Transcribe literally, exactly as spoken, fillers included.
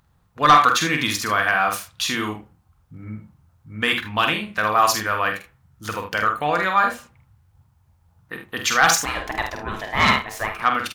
what opportunities do I have to m- make money that allows me to like live a better quality of life? It, it drastically have to have to move to that. It's like how much